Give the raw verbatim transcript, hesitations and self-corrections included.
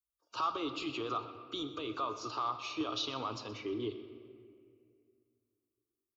他被拒绝了，并被告知他需要先完成学业。